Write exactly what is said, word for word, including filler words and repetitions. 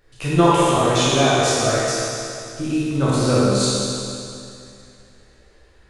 cannot flourish without this diet. He eat not as others.